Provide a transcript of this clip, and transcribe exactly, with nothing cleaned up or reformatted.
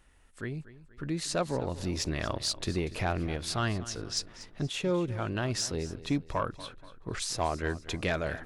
produced several of these nails to the Academy of Sciences and showed how nicely the two parts were soldered together.